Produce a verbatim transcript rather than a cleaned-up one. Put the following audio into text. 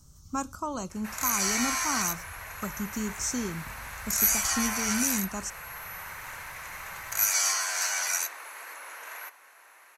Mae'r coleg yn cau yn yr haf wedi dydd Llun, felly gallwn ni ddim mynd ar